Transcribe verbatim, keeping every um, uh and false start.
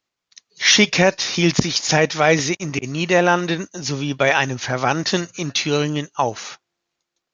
Schickert hielt sich zeitweise in den Niederlanden sowie bei einem Verwandten in Thüringen auf.